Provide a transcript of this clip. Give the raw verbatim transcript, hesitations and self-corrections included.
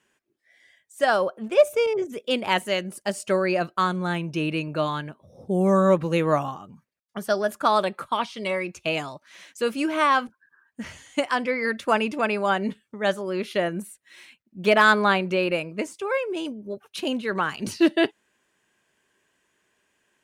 So this is, in essence, a story of online dating gone horribly wrong. So let's call it a cautionary tale. So if you have, under your twenty twenty-one resolutions, get online dating, this story may change your mind.